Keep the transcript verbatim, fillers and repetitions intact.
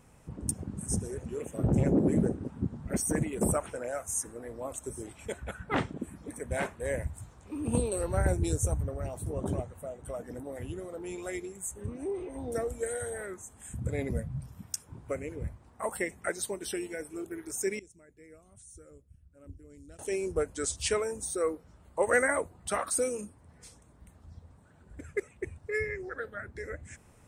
It's beautiful. I can't believe it. Our city is something else when it wants to be. Look at that there. Mm-hmm. It reminds me of something around four o'clock or five o'clock in the morning. You know what I mean, ladies? Mm-hmm. Oh, yes. But anyway. But anyway. Okay, I just wanted to show you guys a little bit of the city. It's my day off, so, and I'm doing nothing but just chilling. So, over and out. Talk soon. What am I doing?